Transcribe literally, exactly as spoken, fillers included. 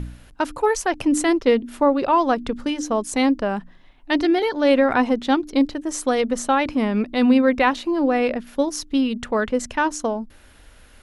Of course I consented, for we all like to please old Santa, and a minute later I had jumped into the sleigh beside him, and we were dashing away at full speed toward his castle.